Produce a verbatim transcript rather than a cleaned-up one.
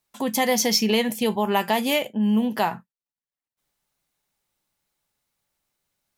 escuchar ese silencio por la calle nunca.